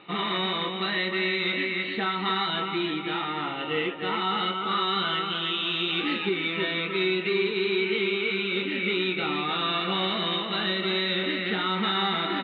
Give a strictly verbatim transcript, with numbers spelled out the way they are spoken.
पर शहादीदार का पानी गिर गिरी निगाहों पर शहा